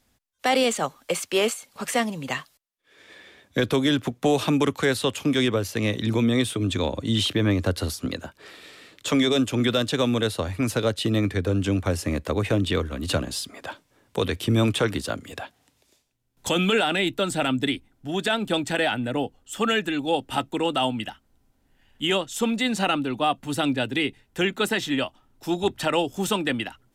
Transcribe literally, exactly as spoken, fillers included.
파리에서 에스비에스 곽상은입니다. 독일 북부 함부르크에서 총격이 발생해 일곱 명이 숨지고 이십여 명이 다쳤습니다. 총격은 종교단체 건물에서 행사가 진행되던 중 발생했다고 현지 언론이 전했습니다. 보도 김영철 기자입니다. 건물 안에 있던 사람들이 무장 경찰의 안내로 손을 들고 밖으로 나옵니다. 이어 숨진 사람들과 부상자들이 들것에 실려 구급차로 후송됩니다.